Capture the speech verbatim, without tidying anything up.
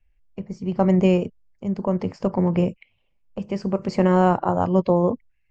específicamente en tu contexto, como que estés súper presionada a darlo todo.